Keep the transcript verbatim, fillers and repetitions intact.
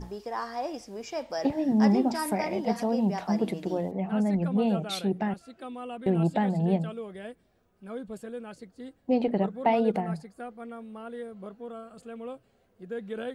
बिक रहा है इस विषय पर 因为你那 अधिक 个粉 जानकारी 儿的 यहाँ 焦 के 点传播 व्यापारी 就 ने 多 दी। 了，然后呢， नासिक 你 का 面 माल 也 ज्यादा 吃 है 一半， नासिक का माल अभी 有一 नासिक 半 में 的 सीजन 面， चालू हो गया आहे नवी फसले नाशिकची 面就给它 भरपूर 掰 माल 一 येते 半。 नाशिकचा पण माल हे भरपूर असल्यामुळं इथे गिऱ्हाईक